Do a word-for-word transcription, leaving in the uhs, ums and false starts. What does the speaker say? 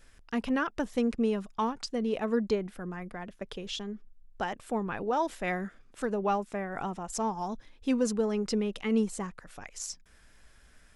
I cannot bethink me of aught that he ever did for my gratification, but for my welfare, for the welfare of us all, he was willing to make any sacrifice.